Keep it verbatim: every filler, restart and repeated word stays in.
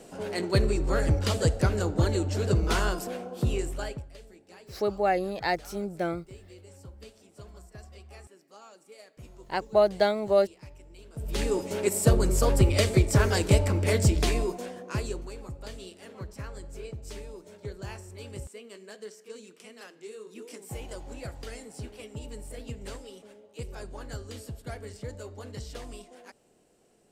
Fweboyin atin dan akpo dango. It's so insulting every time I get compared to you. I am way more funny and more talented too. Your last name is sing, another skill you cannot do. You can say that we are friends, you can't even say you know me. If I wanna lose subscribers, you're the one to show me.